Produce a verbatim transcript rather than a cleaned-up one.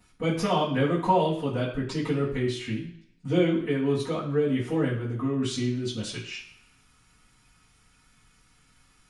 But Tom never called for that particular pastry, though it was gotten ready for him when the girl received his message.